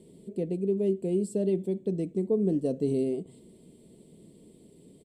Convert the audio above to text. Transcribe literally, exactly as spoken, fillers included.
Category wise कई सारे effect देखने को मिल जाते हैं।